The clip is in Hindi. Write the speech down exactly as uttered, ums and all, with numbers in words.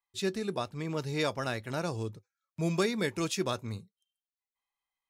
राज्यातील बातमीमध्ये आपण ऐकणार आहोत मुंबई मेट्रोची बातमी।